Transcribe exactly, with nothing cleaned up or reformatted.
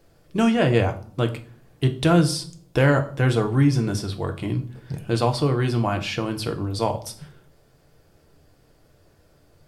No, yeah, yeah. Like it does, there. there's a reason this is working. Yeah. There's also a reason why it's showing certain results.